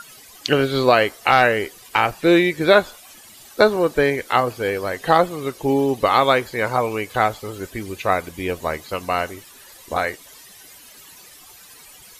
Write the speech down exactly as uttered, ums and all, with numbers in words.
And it's just like, alright, I feel you, because that's, that's one thing I would say. Like, costumes are cool, but I like seeing Halloween costumes that people try to be of, like, somebody. Like,